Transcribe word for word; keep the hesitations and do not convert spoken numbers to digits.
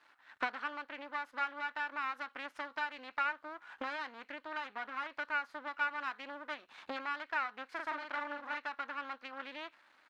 प्रधानमन्त्री निवास बालुवाटारमा आज प्रेस चौतारी नेपालको नयाँ नेतृत्वलाई बधाई तथा शुभकामना दिनुहुँदै एमालेका अध्यक्ष समेत रहनुभएका प्रधानमन्त्री ओलीले